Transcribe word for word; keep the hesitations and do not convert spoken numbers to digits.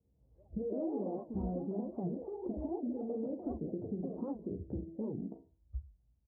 The overall power of attempt depends on the relationship between the parties concerned.